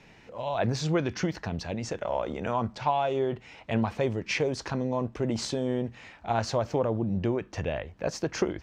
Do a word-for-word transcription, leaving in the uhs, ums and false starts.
Oh, and this is where the truth comes out. And he said, oh, you know, I'm tired and my favorite show's coming on pretty soon, uh, so I thought I wouldn't do it today. That's the truth.